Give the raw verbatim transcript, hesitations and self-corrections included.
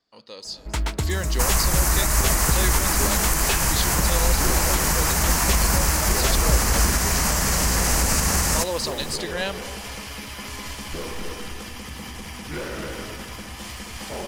with us. If you're enjoying Sidekick, tell your friends about it. Be sure to tell us about it. Follow us on Instagram.